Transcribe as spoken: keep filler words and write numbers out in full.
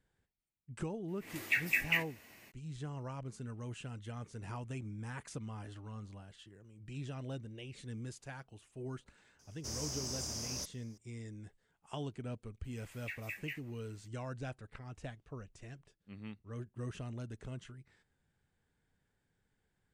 Go look at just how Bijan Robinson and Roschon Johnson, how they maximized runs last year. I mean, Bijan led the nation in missed tackles forced. I think Rojo led the nation in, I'll look it up at P F F, but I think it was yards after contact per attempt. Mm-hmm. Ro- Roschon led the country.